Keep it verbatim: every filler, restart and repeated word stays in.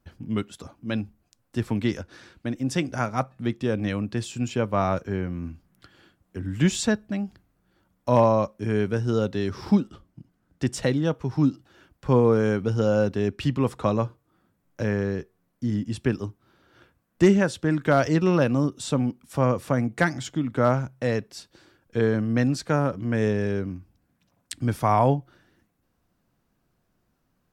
mønster, men det fungerer. Men en ting, der er ret vigtigt at nævne, det synes jeg var øh, lyssætning og, øh, hvad hedder det, hud, detaljer på hud, på, øh, hvad hedder det, people of color øh, i, i spillet. Det her spil gør et eller andet, som for, for en gang skyld gør, at øh, mennesker med, med farve